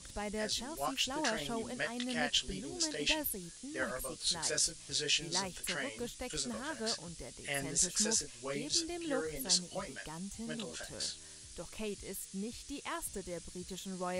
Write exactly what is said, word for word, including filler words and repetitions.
bei der Chelsea Flower Show in einem mit Blumen übersäten Maxi-Kleid. Die leicht zurückgesteckten Haare und der dezente Schmuck geben dem Look seine elegante Note. Doch Kate ist nicht die erste der britischen Royal